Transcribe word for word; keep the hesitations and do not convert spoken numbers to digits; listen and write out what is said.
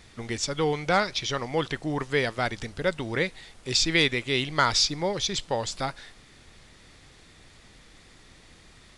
lunghezza d'onda, ci sono molte curve a varie temperature e si vede che il massimo si sposta